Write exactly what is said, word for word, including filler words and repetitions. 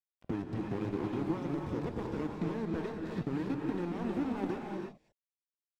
Pour les devoirs, notre reporter, Marie, dans les deux premiers mois, vous demandez